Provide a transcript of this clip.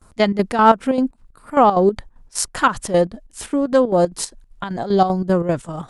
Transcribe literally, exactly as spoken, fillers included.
Then the gathering crowd scattered through the woods and along the river.